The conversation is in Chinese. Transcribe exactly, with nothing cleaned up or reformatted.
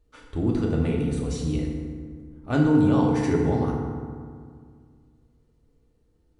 独特的魅力所吸引。安东尼奥是罗马。